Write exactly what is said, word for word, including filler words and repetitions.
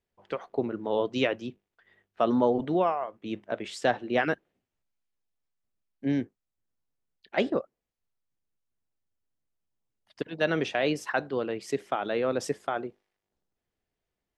بتحكم المواضيع دي، فالموضوع بيبقى مش سهل يعني. امم ايوه. افترض انا مش عايز حد ولا يسف عليا ولا سف عليه.